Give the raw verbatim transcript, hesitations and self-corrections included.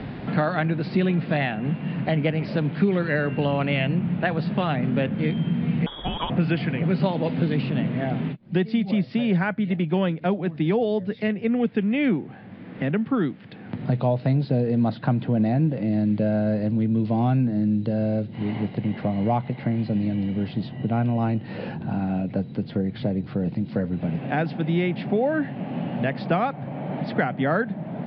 car under the ceiling fan and getting some cooler air blown in. That was fine, but it, it, positioning. It was all about positioning, yeah. The T T C happy to be going out with the old and in with the new and improved. Like all things, uh, it must come to an end, and uh, and we move on. And uh, with the new Toronto Rocket trains on the Yonge University Spadina line, uh, that that's very exciting for I think for everybody. As for the H four, next stop, scrapyard.